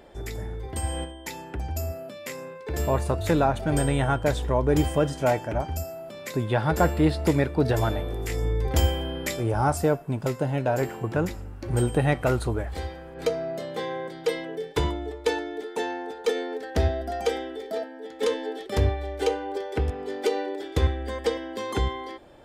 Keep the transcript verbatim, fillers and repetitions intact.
और सबसे लास्ट में मैंने यहाँ का स्ट्रॉबेरी फज ट्राई करा, तो यहाँ का टेस्ट तो मेरे को जमा नहीं। तो यहाँ से अब निकलते हैं डायरेक्ट होटल, मिलते हैं कल सुबह।